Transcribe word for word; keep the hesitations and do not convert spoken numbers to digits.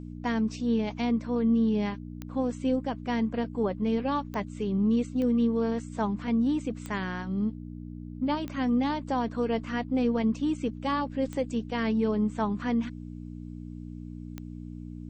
ตามเชียร์แอนโทเนียโคซิลกับการประกวดในรอบตัดสิน Miss Universe สองพันยี่สิบสามได้ทางหน้าจอโทรทัศน์ในวันที่สิบเก้าพฤศจิกายนสองพัน